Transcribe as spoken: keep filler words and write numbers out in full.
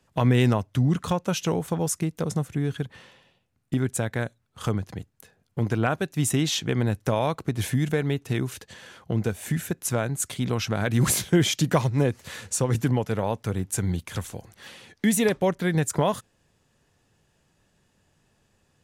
an mehr Naturkatastrophen, die es gibt als noch früher. Ich würde sagen, kommt mit. Und erlebt, wie es ist, wenn man einen Tag bei der Feuerwehr mithilft und eine fünfundzwanzig Kilo schwere Ausrüstung anhat, so wie der Moderator jetzt am Mikrofon. Unsere Reporterin hat es gemacht.